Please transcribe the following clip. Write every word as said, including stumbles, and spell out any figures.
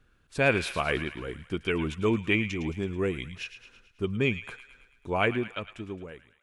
Satisfied at length that there was no danger within range, the mink glided up to the wagon.